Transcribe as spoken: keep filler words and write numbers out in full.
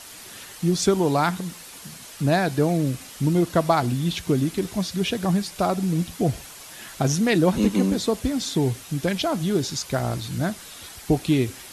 E o celular, né, deu um número cabalístico ali que ele conseguiu chegar a um resultado muito bom. Às vezes melhor do uhum. que a pessoa pensou. Então a gente já viu esses casos, né? Porque